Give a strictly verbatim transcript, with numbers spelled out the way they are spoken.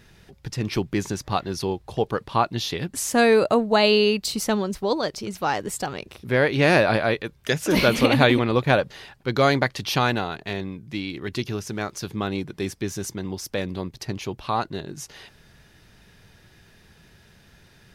potential business partners or corporate partnerships. So a way to someone's wallet is via the stomach. Very, yeah, I, I guess that's what, how you want to look at it. But going back to China and the ridiculous amounts of money that these businessmen will spend on potential partners,